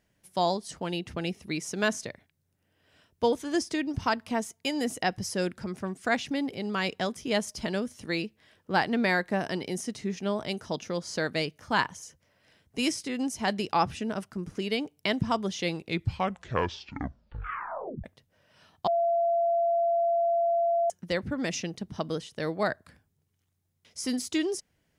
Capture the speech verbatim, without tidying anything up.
fall twenty twenty-three semester. Both of the student podcasts in this episode come from freshmen in my L T S ten oh three, Latin America, an Institutional and Cultural Survey class. These students had the option of completing and publishing a podcast. Their permission to publish their work. Since students